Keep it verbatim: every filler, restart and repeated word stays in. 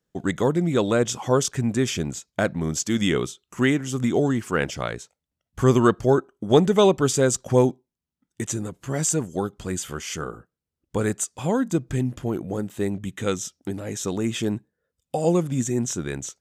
regarding the alleged harsh conditions at Moon Studios, creators of the Ori franchise. Per the report, one developer says, quote, "It's an oppressive workplace for sure, but it's hard to pinpoint one thing because, in isolation, all of these incidents